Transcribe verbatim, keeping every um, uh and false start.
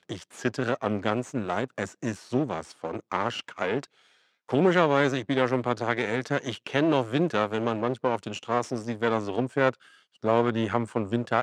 Ich zittere am ganzen Leib. Es ist sowas von arschkalt. Komischerweise, ich bin ja schon ein paar Tage älter. Ich kenne noch Winter, wenn man manchmal auf den Straßen sieht, wer da so rumfährt. Ich glaube, die haben von Winter